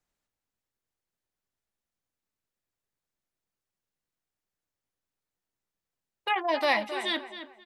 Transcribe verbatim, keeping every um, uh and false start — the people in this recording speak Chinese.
对对对，就是